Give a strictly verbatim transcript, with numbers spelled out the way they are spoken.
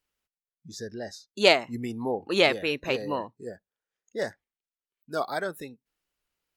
You said less. Yeah. You mean more? Yeah, yeah. being paid yeah, more. Yeah. yeah. Yeah. No, I don't think